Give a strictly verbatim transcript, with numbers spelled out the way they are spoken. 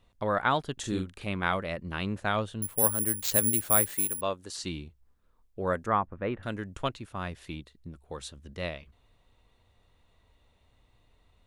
Our altitude came out at nine thousand four hundred seventy-five feet above the sea, or a drop of eight hundred twenty-five feet in the course of the day.